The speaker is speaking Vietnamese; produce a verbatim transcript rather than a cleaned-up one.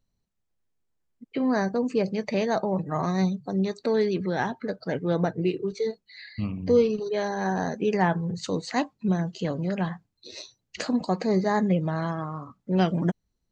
Chung là công việc như thế là ổn rồi. Còn như tôi thì vừa áp lực lại vừa bận bịu chứ. Ừ. Tôi à, đi làm sổ sách mà kiểu như là không có thời gian để mà ngẩng đầu